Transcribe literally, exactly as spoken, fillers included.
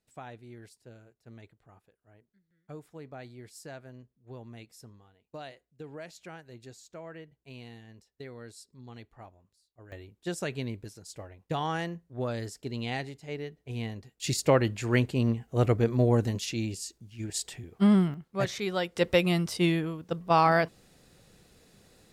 five years to, to make a profit, right? Mm-hmm. Hopefully by year seven, we'll make some money. But the restaurant, they just started and there was money problems already, just like any business starting. Dawn was getting agitated and she started drinking a little bit more than she's used to. Mm. Was I, she like dipping into the bar?